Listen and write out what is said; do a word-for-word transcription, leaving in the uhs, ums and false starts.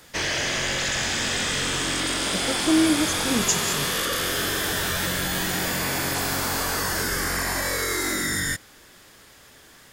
А как он не включится?